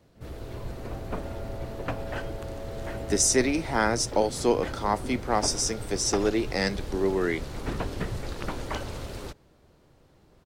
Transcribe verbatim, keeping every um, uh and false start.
The city has also a coffee processing facility and brewery.